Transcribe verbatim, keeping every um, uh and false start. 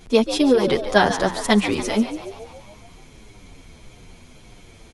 The accumulated dust of centuries, eh?